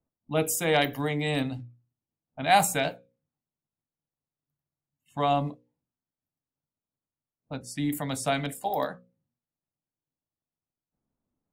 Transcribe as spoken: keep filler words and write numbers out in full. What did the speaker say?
let's say I bring in an asset from, let's see, from assignment four.